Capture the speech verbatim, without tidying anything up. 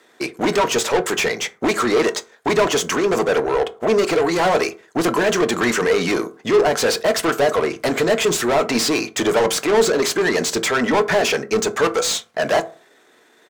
We don't just hope for change, we create it. We don't just dream of a better world, we make it a reality. With a graduate degree from A U, you'll access expert faculty and connections throughout D C to develop skills and experience to turn your passion into purpose. And that